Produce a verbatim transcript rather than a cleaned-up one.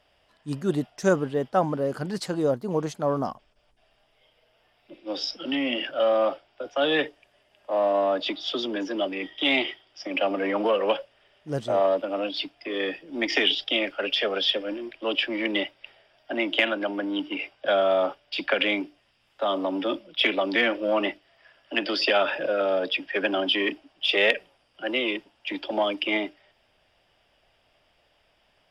이규리 트래블에 담으래 간지 책이 어디 모르시 나오나 아니 어 사회 어 직수수 면세나게 게 생각하면 연구하러 와 아 다가는 직대 믹서를 게 가르쳐 버리시면 로충준이 아니 걔는 넘니디 어 직거링 다 남도 지람데 원에 아니 도시야 어 직배변한지 제 아니 직 도망게